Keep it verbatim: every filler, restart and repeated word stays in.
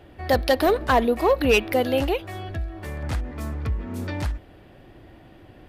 तब तक हम आलू को ग्रेट कर लेंगे।